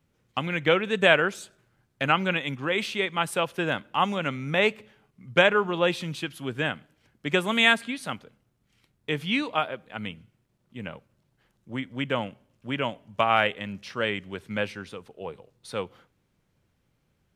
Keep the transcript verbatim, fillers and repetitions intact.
I'm going to go to the debtors, and I'm going to ingratiate myself to them. I'm going to make better relationships with them. Because let me ask you something. If you, uh, I mean, you know, we, we don't we don't buy and trade with measures of oil. So